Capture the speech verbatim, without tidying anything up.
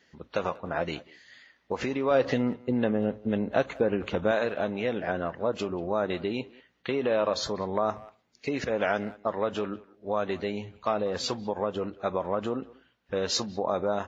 متفق عليه. وفي رواية إن من أكبر الكبائر أن يلعن الرجل والديه. قيل يا رسول الله كيف يلعن الرجل والديه؟ قال يسب الرجل أبا الرجل فيسب أباه